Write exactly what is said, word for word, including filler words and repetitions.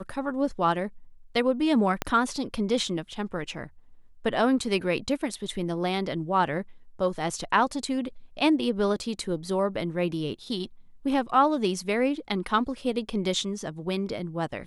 covered with water, there would be a more constant condition of temperature. But owing to the great difference between the land and water, both as to altitude and the ability to absorb and radiate heat, we have all of these varied and complicated conditions of wind and weather.